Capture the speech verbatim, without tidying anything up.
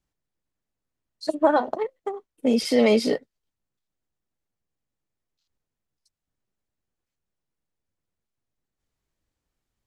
没事没事。